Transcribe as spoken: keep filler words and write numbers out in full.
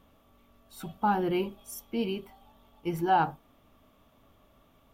Su padre, Spirit, es la